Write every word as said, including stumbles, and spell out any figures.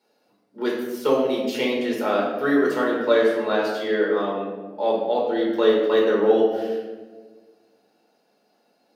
with so many changes, uh, three returning players from last year, um, all, all three played played their role.